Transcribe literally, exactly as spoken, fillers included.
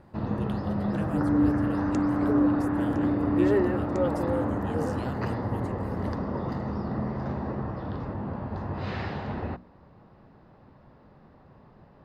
Budova prevádzkovateľov internetových stránok vyžadovať odstránenie zjavných protikladov.